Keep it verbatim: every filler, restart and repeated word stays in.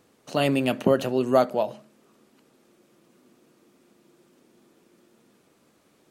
Climbing a portable rock wall.